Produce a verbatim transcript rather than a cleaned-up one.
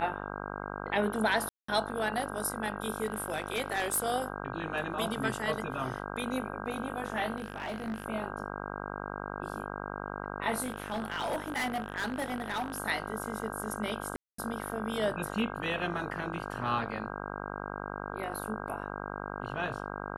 aber du weißt überhaupt gar nicht, was in meinem Gehirn vorgeht, also ja, du in meinem bin, ich nicht, wahrscheinlich, bin, ich, bin ich wahrscheinlich weit entfernt. Ich, also ich kann auch in einem anderen Raum sein, das ist jetzt das Nächste, was mich verwirrt. Der Tipp wäre, man kann dich tragen. Ja, super. Ich weiß.